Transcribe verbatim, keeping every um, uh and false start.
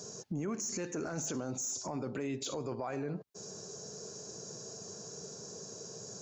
Mutes little instruments on the bridge of the violin.